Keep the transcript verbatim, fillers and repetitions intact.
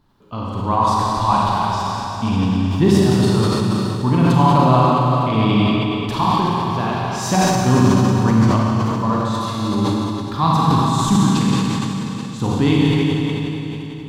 of the Rosk Podcast. In this episode, we're going to talk about a topic that Seth Godin brings up in regards to the concept of super change. So big